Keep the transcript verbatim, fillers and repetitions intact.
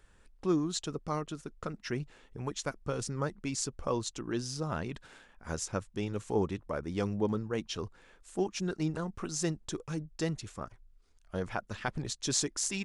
clues to the part of the country in which that person might be supposed to reside, as have been afforded by the young woman Rachel, fortunately now present to identify. I have had the happiness to succeed